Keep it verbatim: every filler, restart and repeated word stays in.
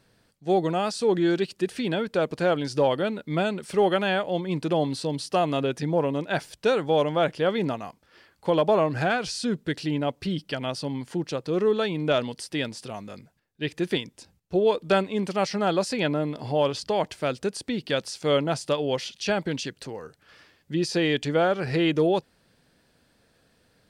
Vågorna såg ju riktigt fina ut där på tävlingsdagen, men frågan är om inte de som stannade till morgonen efter var de verkliga vinnarna. Kolla bara de här superklina pikarna som fortsatte att rulla in där mot Stenstranden. Riktigt fint. På den internationella scenen har startfältet spikats för nästa års Championship Tour. Vi säger tyvärr hej då